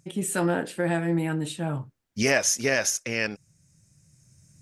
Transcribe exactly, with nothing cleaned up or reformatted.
Thank you so much for having me on the show. Yes, yes. And